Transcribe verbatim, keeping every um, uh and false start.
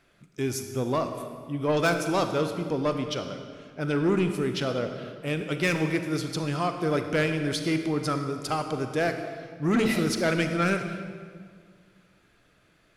is the love. You go, oh, that's love. Those people love each other. And they're rooting for each other. And again, we'll get to this with Tony Hawk. They're like banging their skateboards on the top of the deck, rooting for this guy to make the nine hundred.